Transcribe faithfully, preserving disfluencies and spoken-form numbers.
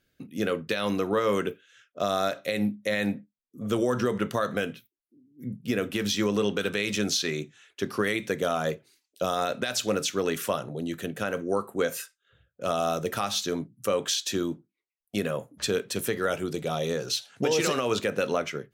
you know, down the road. Uh, and and the wardrobe department, you know, gives you a little bit of agency to create the guy. Uh, that's when it's really fun, when you can kind of work with uh, the costume folks to, you know, to to figure out who the guy is. But well, you don't a, always get that luxury.